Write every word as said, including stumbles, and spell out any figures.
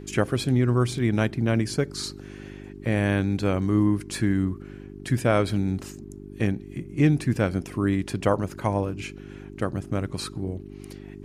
Jefferson University in nineteen ninety-six, and uh, moved to two thousand and in two thousand three to Dartmouth College, Dartmouth Medical School.